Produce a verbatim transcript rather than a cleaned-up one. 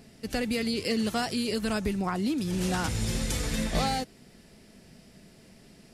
التربية لإلغاء إضراب المعلمين.